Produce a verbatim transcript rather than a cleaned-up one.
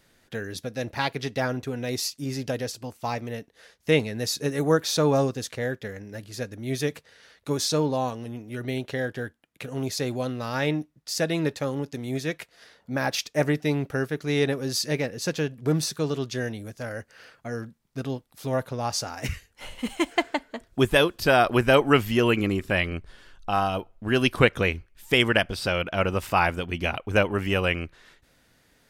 but then package it down into a nice, easy, digestible five minute thing. And this, it, it works so well with this character. And like you said, the music goes so long when your main character can only say one line. Setting the tone with the music matched everything perfectly. And it was, again, it's such a whimsical little journey with our, our little Flora Colossi. without, uh, without revealing anything, uh, really quickly, favorite episode out of the five that we got without revealing